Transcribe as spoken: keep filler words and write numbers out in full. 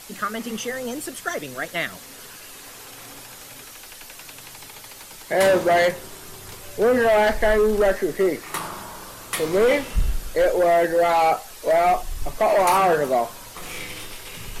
commenting, sharing, and subscribing right now. Hey everybody, when's the last time you brushed your teeth? For me, it was, uh, well, a couple of hours ago.